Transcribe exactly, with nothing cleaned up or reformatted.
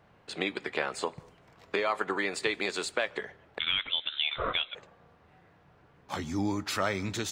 Meet with the council. They offered to reinstate me as a Spectre. Are you trying to